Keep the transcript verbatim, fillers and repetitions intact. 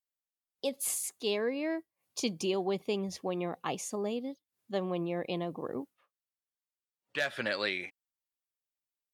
it's scarier to deal with things when you're isolated than when you're in a group. Definitely.